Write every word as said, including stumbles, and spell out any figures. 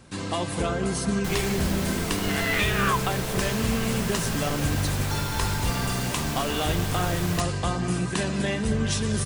Auf Reisen ging in ein fremdes Land, allein einmal andere Menschen.